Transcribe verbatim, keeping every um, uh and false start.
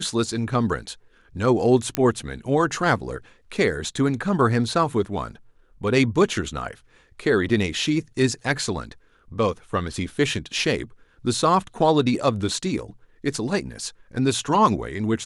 useless encumbrance. No old sportsman or traveler cares to encumber himself with one, but a butcher's knife, carried in a sheath, is excellent, both from its efficient shape, the soft quality of the steel, its lightness, and the strong way in which